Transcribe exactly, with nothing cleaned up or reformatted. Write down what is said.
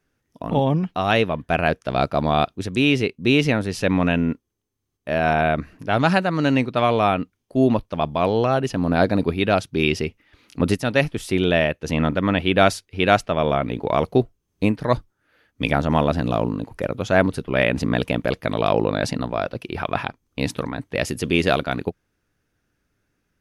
on, on aivan päräyttävää kamaa. Se biisi, biisi on siis semmoinen, ää, tämä on vähän tämmöinen niinku tavallaan kuumottava ballaadi, semmoinen aika niinku hidas biisi, mutta sitten se on tehty silleen, että siinä on tämmöinen hidas, hidas tavallaan niinku alkuintro, mikä on samalla sen laulun niinku kertosäe, mutta se tulee ensin melkein pelkkänä lauluna ja siinä on vaan jotakin ihan vähän instrumentteja ja sitten se biisi alkaa niinku